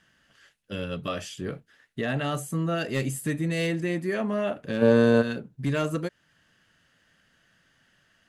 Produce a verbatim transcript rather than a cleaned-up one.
e, başlıyor. Yani aslında ya istediğini elde ediyor ama e, biraz da böyle